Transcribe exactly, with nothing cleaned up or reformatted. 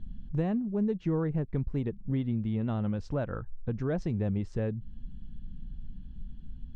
Then, when the jury had completed reading the anonymous letter, addressing them he said,